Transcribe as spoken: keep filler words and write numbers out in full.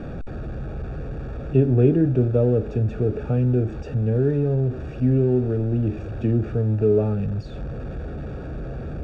It later developed into a kind of tenurial feudal relief due from the lines.